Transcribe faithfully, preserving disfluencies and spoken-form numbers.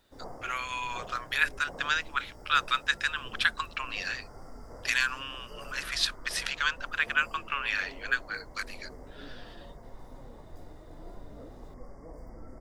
Pero también está el tema de que, por ejemplo, los Atlantes tienen muchas contraunidades. Tienen un, un edificio específicamente para crear contraunidades y una hueá acuática.